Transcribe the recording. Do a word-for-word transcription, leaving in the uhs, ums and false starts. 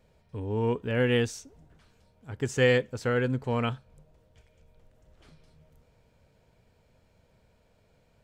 Oh, there it is. I could say it. I saw it in the corner.